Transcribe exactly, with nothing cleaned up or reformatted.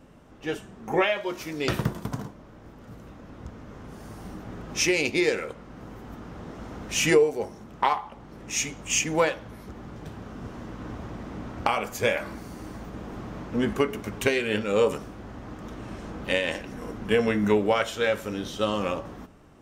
Just grab what you need. She ain't here though. She over. Uh, she she went out of town. Let me put the potato in the oven, and then we can go watch Sanford and Son. Uh,